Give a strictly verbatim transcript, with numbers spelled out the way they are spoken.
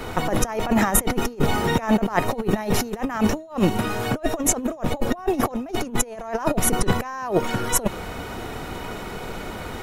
ปัจจัยปัญหาเศรษฐกิจการระบาดโควิด สิบเก้า และน้ำท่วมโดยผลสำรวจพบว่ามีคนไม่กินเจร้อยละ หกสิบจุดเก้า ส่วน